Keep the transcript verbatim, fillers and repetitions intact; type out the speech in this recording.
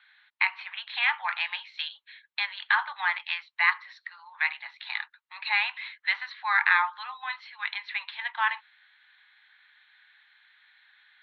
Activity Camp, or M A C, and the other one is Back to School Readiness Camp, okay? This is for our little ones who are entering kindergarten.